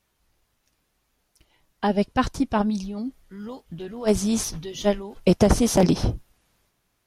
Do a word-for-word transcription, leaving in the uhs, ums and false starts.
Avec parties par million, l'eau de l'oasis de Jalo est assez salée.